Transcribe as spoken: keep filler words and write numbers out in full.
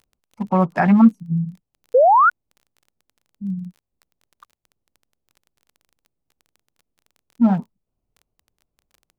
ところってありますよね。うん。はい。